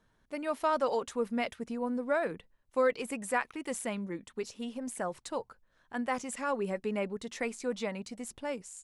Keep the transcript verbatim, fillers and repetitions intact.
Then your father ought to have met with you on the road, for it is exactly the same route which he himself took, and that is how we have been able to trace your journey to this place.